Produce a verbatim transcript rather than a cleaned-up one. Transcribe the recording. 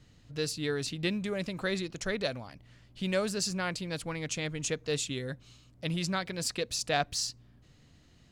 this year is he didn't do anything crazy at the trade deadline. He knows this is not a team that's winning a championship this year, and he's not going to skip steps